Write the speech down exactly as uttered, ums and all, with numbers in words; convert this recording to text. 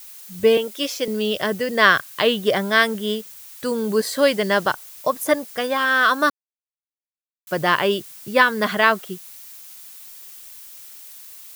ꯕꯦꯡꯛꯀꯤ ꯁꯤꯟꯃꯤ ꯑꯗꯨꯅ ꯑꯩꯒꯤ ꯑꯉꯥꯡꯒꯤ ꯇꯨꯡꯕꯨ ꯁꯣꯏꯗꯅꯕ ꯑꯣꯞꯁꯟ ꯀꯌꯥ ꯑꯃ ꯄꯤꯔꯛꯄꯗ ꯑꯩ ꯌꯥꯝꯅ ꯍꯔꯥꯎꯈꯤ꯫